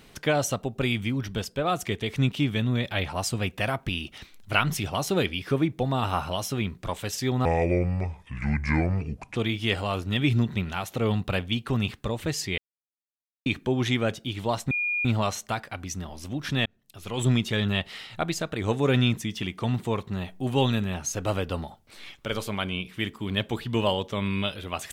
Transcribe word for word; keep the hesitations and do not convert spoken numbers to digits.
sa popri výučbe speváckej techniky venuje aj hlasovej terapii. V rámci hlasovej výchovy pomáha hlasovým profesionálom, ľuďom, u ktorých je hlas nevyhnutným nástrojom pre výkon ich profesie. Ich používať ich vlastný hlas tak, aby znel zvučne, zrozumiteľne, aby sa pri hovorení cítili komfortne, uvoľnené a sebavedomo. Preto som ani chvíľku nepochyboval o tom, že vás